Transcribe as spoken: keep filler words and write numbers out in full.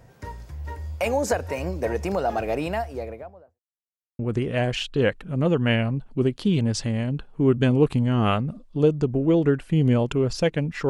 En un sartén derretimos la margarina y agregamos la... With the ash stick, another man, with a key in his hand, who had been looking on, led the bewildered female to a second short